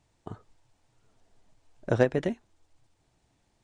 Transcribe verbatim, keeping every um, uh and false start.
Répétez ?